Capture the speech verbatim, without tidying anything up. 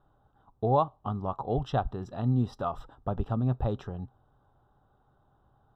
or unlock all chapters and new stuff by becoming a patron.